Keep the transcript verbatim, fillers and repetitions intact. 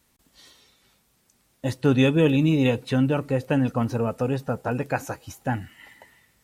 Estudió violín y dirección de orquesta en el Conservatorio Estatal de Kazajistán.